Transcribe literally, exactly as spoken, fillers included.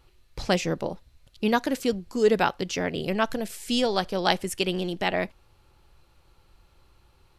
pleasurable. You're not going to feel good about the journey. You're not going to feel like your life is getting any better.